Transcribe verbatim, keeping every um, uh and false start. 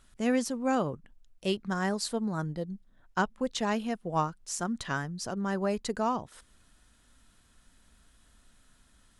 There is a road, eight miles from London, up which I have walked sometimes on my way to golf.